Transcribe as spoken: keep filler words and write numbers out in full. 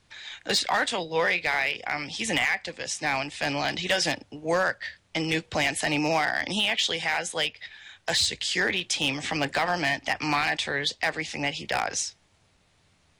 This Arto Lori guy, um, he's an activist now in Finland. He doesn't work in nuke plants anymore, and he actually has like a security team from the government that monitors everything that he does.